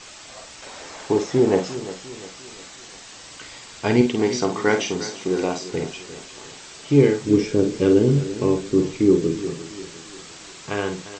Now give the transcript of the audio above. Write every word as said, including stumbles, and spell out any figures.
We'll see you next. I need to make some corrections to the last page. Here we should ln of root three over zero. And